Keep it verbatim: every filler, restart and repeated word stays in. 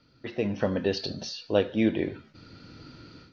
everything from a distance, like you do.